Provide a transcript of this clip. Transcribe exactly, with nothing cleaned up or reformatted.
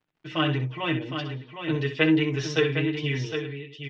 to find employment, find employment and defending the Soviet Union.